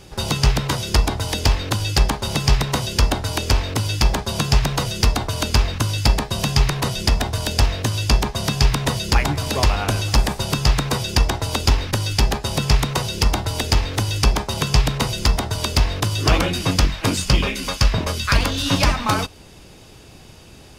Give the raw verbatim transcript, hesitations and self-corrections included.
Robbers.